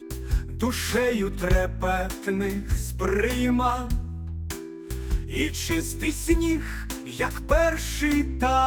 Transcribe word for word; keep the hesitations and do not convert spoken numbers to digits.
душею трепетних сприйма, і чистий сніг, як перший та